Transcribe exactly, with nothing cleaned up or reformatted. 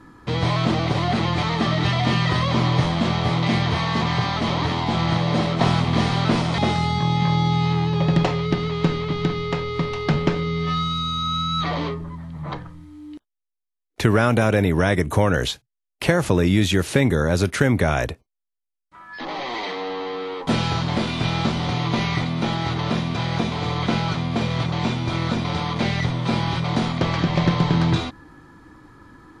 To round out any ragged corners, carefully use your finger as a trim guide.